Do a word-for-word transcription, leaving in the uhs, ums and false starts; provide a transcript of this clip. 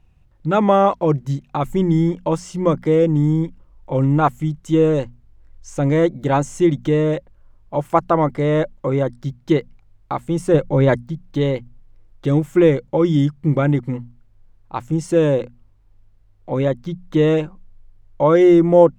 Nama odi afini osimake ni onafitie sange granserike ofatamake oyakike afise oyakike keunfle oyeikunbanekun afise oyakike oemot